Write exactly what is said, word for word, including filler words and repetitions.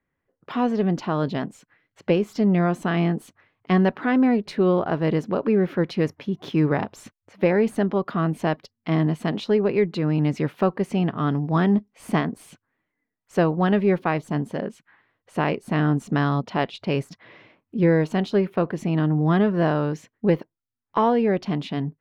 positive intelligence. It's based in neuroscience, and the primary tool of it is what we refer to as P Q reps. It's a very simple concept, and essentially what you're doing is you're focusing on one sense. So one of your five senses, sight, sound, smell, touch, taste, you're essentially focusing on one of those with all your attention,